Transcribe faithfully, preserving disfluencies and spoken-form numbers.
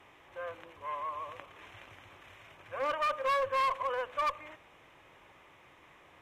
Terva